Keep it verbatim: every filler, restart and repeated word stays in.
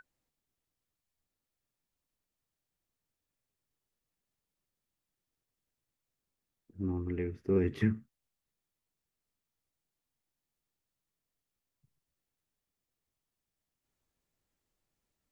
No, no le gustó, de hecho.